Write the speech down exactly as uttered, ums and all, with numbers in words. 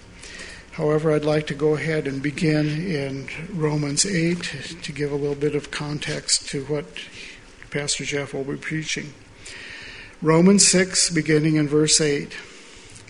However, I'd like to go ahead and begin in Romans eight to give a little bit of context to what Pastor Jeff will be preaching. Romans six, beginning in verse eight.